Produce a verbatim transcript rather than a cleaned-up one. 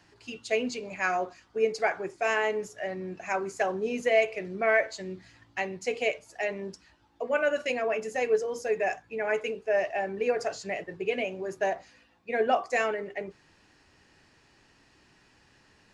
keep changing how we interact with fans and how we sell music and merch and and tickets. And one other thing I wanted to say was also that, you know, I think that um, Leo touched on it at the beginning, was that, you know, lockdown and, and